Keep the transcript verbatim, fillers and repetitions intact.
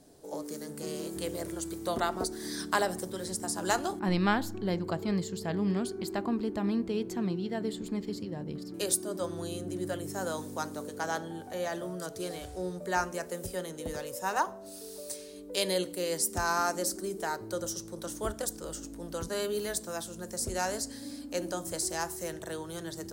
o tienen que, que ver los pictogramas a la vez que tú les estás hablando. Además, la educación de sus alumnos está completamente hecha a medida de sus necesidades. Es todo muy individualizado en cuanto a que cada eh, alumno tiene un plan de atención individualizada en el que está descrita todos sus puntos fuertes, todos sus puntos débiles, todas sus necesidades. Entonces se hacen reuniones de